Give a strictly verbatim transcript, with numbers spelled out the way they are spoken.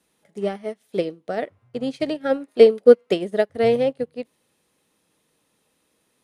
दिया है फ्लेम पर। इनिशियली हम फ्लेम को तेज़ रख रहे हैं क्योंकि